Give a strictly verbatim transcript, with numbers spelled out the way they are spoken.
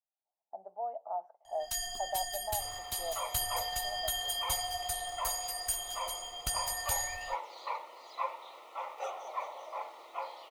and the boy asked her about the man who feared people tormented.